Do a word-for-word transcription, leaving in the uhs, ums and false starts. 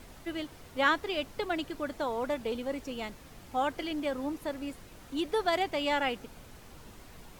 ഒടുവിൽ രാത്രി എട്ട് മണിക്ക് കൊടുത്ത ഓർഡർ ഡെലിവറി ചെയ്യാൻ ഹോട്ടലിന്റെ റൂം സർവീസ് ഇതുവരെ തയ്യാറായിട്ടില്ല.